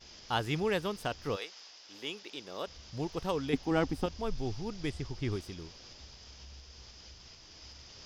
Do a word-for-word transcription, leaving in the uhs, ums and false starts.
আজি মোৰ এজন ছাত্ৰই লিংকডইনত মোৰ কথা উল্লেখ কৰাৰ পিছত মই বহুত বেছি সুখী হৈছিলোঁ।